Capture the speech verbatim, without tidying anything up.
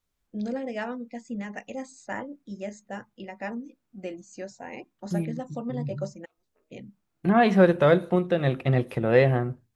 No le agregaban casi nada, era sal y ya está. Y la carne, deliciosa, ¿eh? O sea que es Sí, la sí, forma en la que sí. cocinamos bien. No, y sobre todo el punto en el, en el que lo dejan.